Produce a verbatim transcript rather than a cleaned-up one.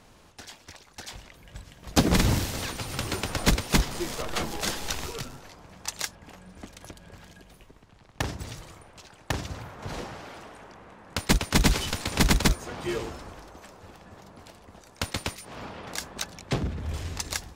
That's a kill.